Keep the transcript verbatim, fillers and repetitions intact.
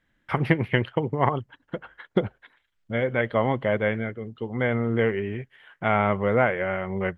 hấp những miếng không ngon. Đấy, đây có một cái đấy là cũng cũng nên lưu ý. À, với lại à, người